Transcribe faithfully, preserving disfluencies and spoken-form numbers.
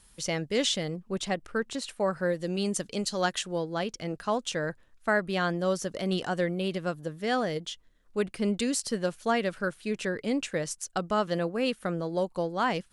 ambition, which had purchased for her the means of intellectual light and culture far beyond those of any other native of the village, would conduce to the flight of her future interests above and away from the local life